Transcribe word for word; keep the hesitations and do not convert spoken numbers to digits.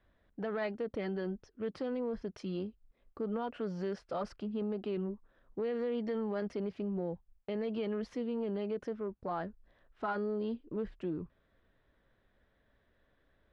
The ragged attendant, returning with the tea, could not resist asking him again whether he didn't want anything more, and again receiving a negative reply, finally withdrew.